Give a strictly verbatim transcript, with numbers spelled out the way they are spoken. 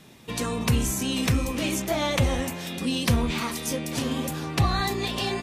Don't we see who is better? We don't have to be one in